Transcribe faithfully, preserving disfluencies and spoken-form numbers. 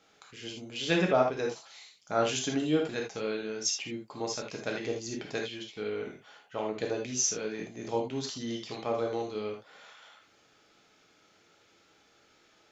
Je je ne sais pas, peut-être. Un juste milieu, peut-être, euh, si tu commences à peut-être à légaliser peut-être juste le, genre le cannabis, euh, des, des drogues douces qui qui ont pas vraiment de...